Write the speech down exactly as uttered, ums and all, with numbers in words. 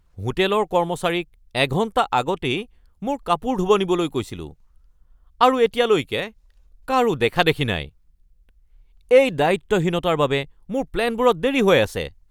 হোটেলৰ কৰ্মচাৰীক এঘণ্টা আগতেই মোৰ কাপোৰ ধুব নিবলৈ কৈছিলোঁ আৰু এতিয়ালৈকে কাৰো দেখা-দেখি নাই। এই দায়িত্বহীনতাৰ বাবে মোৰ প্লেনবোৰত দেৰি হৈ আছে!